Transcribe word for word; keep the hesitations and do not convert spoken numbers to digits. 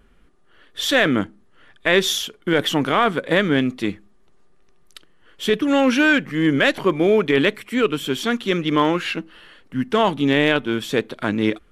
Sème, S, E accent grave, M, E N T. C'est tout l'enjeu du maître mot des lectures de ce cinquième dimanche du temps ordinaire de cette année